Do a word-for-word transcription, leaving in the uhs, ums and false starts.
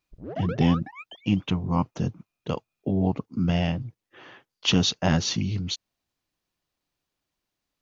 and then interrupted the old man just as he himself